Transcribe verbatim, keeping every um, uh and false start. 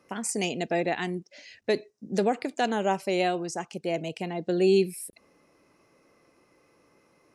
fascinating about it. And but the work of Donna Raphael was academic, and I believe